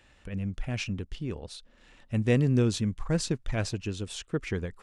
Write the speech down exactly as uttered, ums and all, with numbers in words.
and impassioned appeals. And then in those impressive passages of Scripture that